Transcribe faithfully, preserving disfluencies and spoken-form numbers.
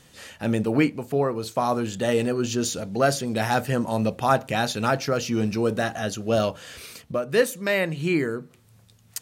I mean, the week before it was Father's Day, and it was just a blessing to have him on the podcast, and I trust you enjoyed that as well. But this man here